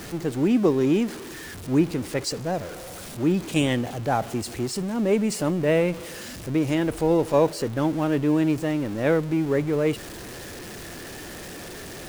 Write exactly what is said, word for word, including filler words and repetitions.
Because we believe we can fix it better. We can adopt these pieces. Now maybe someday there'll be a handful of folks that don't want to do anything and there'll be regulation.